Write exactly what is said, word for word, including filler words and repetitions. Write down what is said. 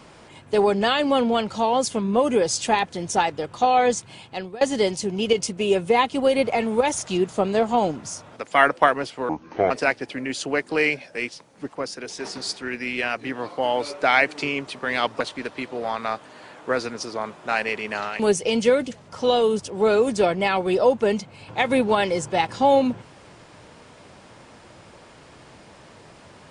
There were nine one one calls from motorists trapped inside their cars and residents who needed to be evacuated and rescued from their homes. The fire departments were contacted through New Sewickley. They requested assistance through the uh, Beaver Falls dive team to bring out rescue the people on uh, residences on nine eighty-nine. Was injured. Closed roads are now reopened. Everyone is back home.